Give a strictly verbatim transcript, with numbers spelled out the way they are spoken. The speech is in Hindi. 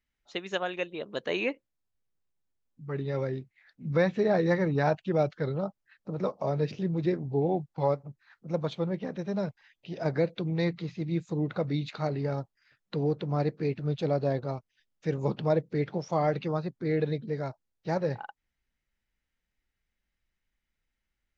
से भी सवाल कर लिया, बताइए। बढ़िया भाई। वैसे यार अगर याद की बात करो ना, तो मतलब ऑनेस्टली मुझे वो बहुत, मतलब बचपन में कहते थे ना कि अगर तुमने किसी भी फ्रूट का बीज खा लिया तो वो तुम्हारे पेट में चला जाएगा, फिर वो तुम्हारे पेट को फाड़ के वहां से पेड़ निकलेगा। याद है?